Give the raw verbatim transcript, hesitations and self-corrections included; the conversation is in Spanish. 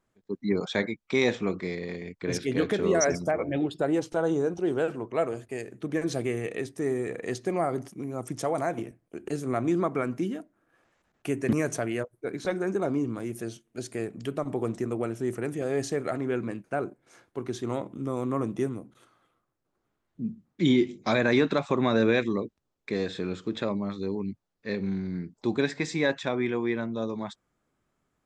Tío, o sea, ¿qué, qué es lo que Es crees que que ha yo hecho querría bien estar, me Ronaldo? gustaría estar ahí dentro y verlo, claro. Es que tú piensas que este, este no ha, no ha fichado a nadie. Es la misma plantilla que tenía Xavi, exactamente la misma. Y dices, es que yo tampoco entiendo cuál es la diferencia. Debe ser a nivel mental, porque si no, no, no lo entiendo. Y, a ver, hay otra forma de verlo, que se lo he escuchado más de uno. Em, ¿tú crees que si a Xavi le hubieran dado más